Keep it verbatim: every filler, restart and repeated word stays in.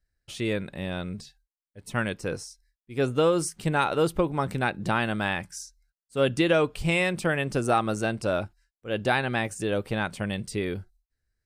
and, and Eternatus, because those cannot those Pokemon cannot Dynamax. So a Ditto can turn into Zamazenta, but a Dynamax Ditto cannot turn into